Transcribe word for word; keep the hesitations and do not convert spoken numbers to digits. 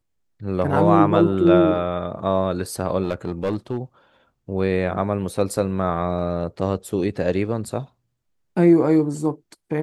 اللي كان هو عامل عمل بالطو. اه, آه لسه هقول لك البالتو. وعمل مسلسل مع طه دسوقي تقريبا، صح؟ ايوه ايوه بالظبط.